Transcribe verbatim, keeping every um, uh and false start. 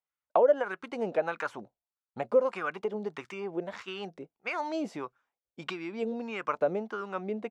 Ahora la repiten en Canal Kazoo. Me acuerdo que Barreto era un detective de buena gente, medio misio, y que vivía en un mini departamento de un ambiente